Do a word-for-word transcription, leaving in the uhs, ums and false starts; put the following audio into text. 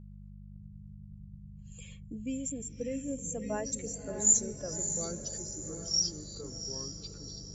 бизнес прыгают собачки с парашютом